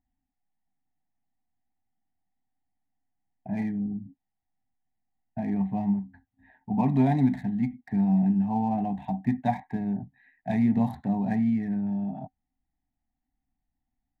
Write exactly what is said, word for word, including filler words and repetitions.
ايوه، ايوه فاهمك. وبرضه يعني بتخليك آه، اللي هو لو اتحطيت تحت آه، اي ضغط او اي